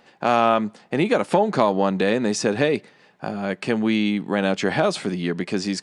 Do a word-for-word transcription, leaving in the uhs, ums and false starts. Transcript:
Um, and he got a phone call one day, and they said, hey, uh, can we rent out your house for the year? Because he's